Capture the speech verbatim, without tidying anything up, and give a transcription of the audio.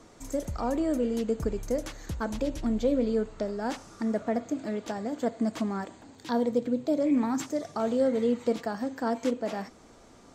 Audio வெளியீடு குறித்து update ஒன்றை வெளியிட்டுள்ளார் அந்த படத்தின் எழுத்தாளர் ரத்னகுமார். அவரது ட்விட்டரில் மாஸ்டர் ஆடியோ வெளியீட்டிற்காக காத்திருப்பதாக